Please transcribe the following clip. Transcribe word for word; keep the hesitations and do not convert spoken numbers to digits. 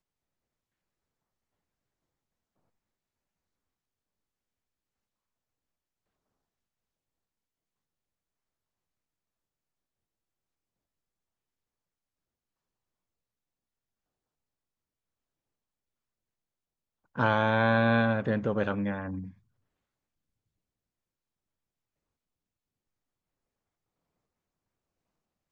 อ่าเตรียมตัวไปทำงาน